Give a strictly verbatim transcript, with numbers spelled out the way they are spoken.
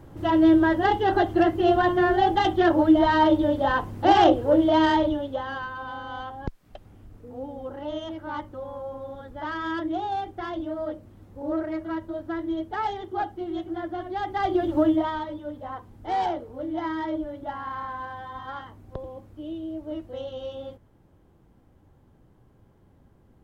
Та нема за що, хоч красива та ледача, гуляю я, ей, гуляю я. Кури хату замітають, кури хату замітають, хлопці вікна заглядають, гуляю я, ей, гуляю я. Купці випить.